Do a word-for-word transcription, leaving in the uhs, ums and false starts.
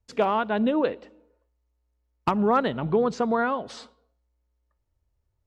God, I knew it. I'm running. I'm going somewhere else.